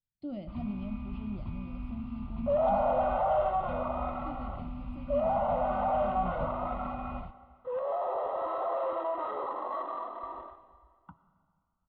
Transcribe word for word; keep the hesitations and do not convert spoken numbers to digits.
对，它里面不是演那个疯批公主吗？对对对，它最近也好像最近